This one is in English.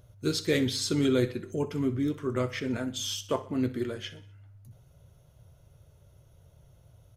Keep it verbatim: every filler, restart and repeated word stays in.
This game simulated automobile production and stock manipulation.